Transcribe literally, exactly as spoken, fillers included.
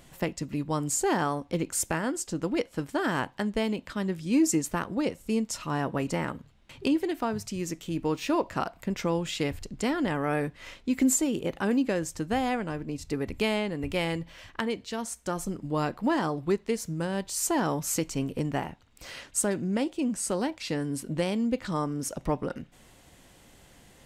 effectively one cell, it expands to the width of that, and then it kind of uses that width the entire way down. Even if I was to use a keyboard shortcut, Control Shift down arrow, you can see it only goes to there, and I would need to do it again and again, and it just doesn't work well with this merged cell sitting in there. So making selections then becomes a problem.